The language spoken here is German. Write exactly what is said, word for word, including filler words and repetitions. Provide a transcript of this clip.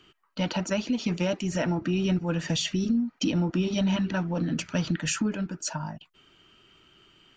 Der tatsächliche Wert dieser Immobilien wurde verschwiegen, die Immobilienhändler wurden entsprechend geschult und bezahlt.